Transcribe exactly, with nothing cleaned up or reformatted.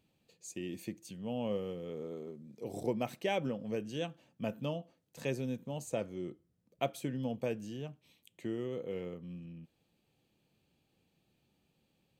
C'est effectivement euh, remarquable, on va dire. Maintenant, très honnêtement, ça veut absolument pas dire que... Euh,